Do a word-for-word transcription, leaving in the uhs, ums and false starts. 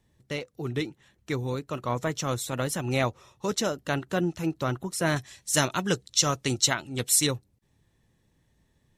tệ ổn định, kiều hối còn có vai trò xóa đói giảm nghèo, hỗ trợ cán cân thanh toán quốc gia, giảm áp lực cho tình trạng nhập siêu.